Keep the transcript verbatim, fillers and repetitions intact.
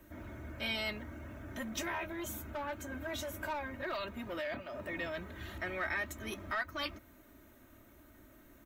and the driver's spot to the Precious car. There are a lot of people there. I don't know what they're doing. And we're at the ArcLight